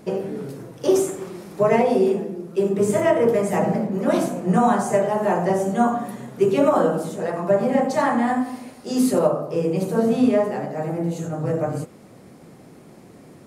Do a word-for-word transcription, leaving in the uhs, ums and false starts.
Es por ahí empezar a repensar, no es no hacer la carta, sino de qué modo. Yo, la compañera Chana hizo en estos días, lamentablemente yo no pude participar,